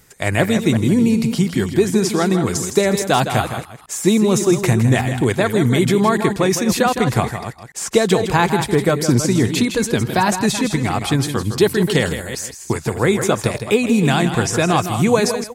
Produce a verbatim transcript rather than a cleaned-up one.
and everything you need to keep your business running with Stamps dot com. Seamlessly connect with every major marketplace and shopping cart. Schedule package pickups and see your cheapest and fastest shipping options from different carriers with rates up to eighty-nine percent off U S